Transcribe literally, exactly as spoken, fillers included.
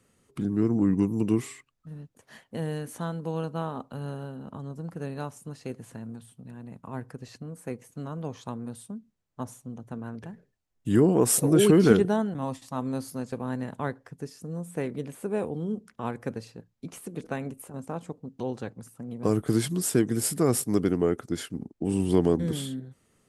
Bilmiyorum, uygun mudur? Evet. Ee, sen bu arada e, anladığım kadarıyla aslında şey de sevmiyorsun. Yani arkadaşının sevgisinden de hoşlanmıyorsun aslında temelde. Yo, aslında O şöyle. ikiliden mi hoşlanmıyorsun acaba? Hani arkadaşının sevgilisi ve onun arkadaşı. İkisi birden gitse mesela çok mutlu olacakmışsın gibi. Arkadaşımın sevgilisi de aslında benim arkadaşım uzun zamandır. Hmm.